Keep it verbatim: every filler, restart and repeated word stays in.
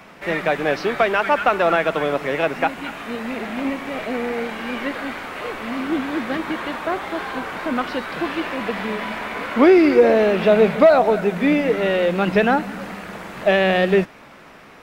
展開でね、心配なさったんではないかと思いますが、いかがですか。Oui, euh, j'avais peur au début et maintenant, euh, les